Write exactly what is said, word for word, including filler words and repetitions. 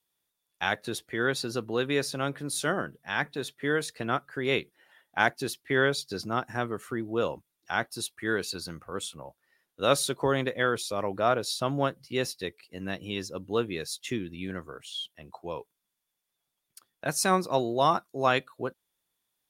Actus purus is oblivious and unconcerned. Actus purus cannot create. Actus purus does not have a free will. Actus purus is impersonal. Thus, according to Aristotle, God is somewhat deistic in that he is oblivious to the universe. End quote. That sounds a lot like what